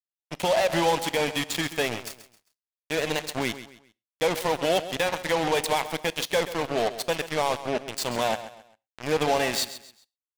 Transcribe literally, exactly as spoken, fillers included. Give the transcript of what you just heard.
You taught everyone to go and do two things. Do it in the next week. Go for a walk. You don't have to go all the way to Africa. Just go for a walk. Spend a few hours walking somewhere. And the other one is